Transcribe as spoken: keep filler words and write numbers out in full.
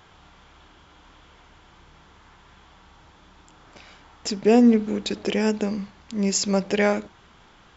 тебя не будет рядом несмотря